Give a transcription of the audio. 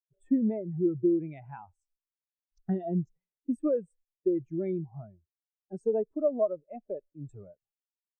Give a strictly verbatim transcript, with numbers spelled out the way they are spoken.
two men who were building a house. And, and this was their dream home. And so they put a lot of effort into it.